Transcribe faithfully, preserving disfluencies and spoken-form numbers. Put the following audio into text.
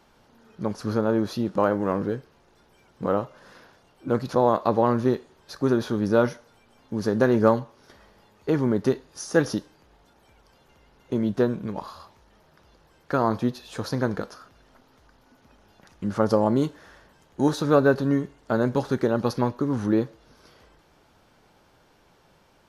Donc si vous en avez aussi, pareil, vous l'enlevez. Voilà. Donc une fois avoir enlevé ce que vous avez sur le visage, vous allez dans les gants et vous mettez celle-ci. Et mitaine noire. quarante-huit sur cinquante-quatre. Une fois les avoir mis, vous sauvegardez la tenue à n'importe quel emplacement que vous voulez.